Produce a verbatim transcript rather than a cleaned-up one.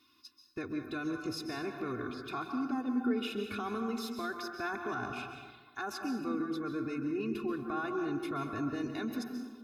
that we've done with Hispanic voters, talking about immigration commonly sparks backlash. Asking voters whether they lean toward Biden and Trump and then emphasize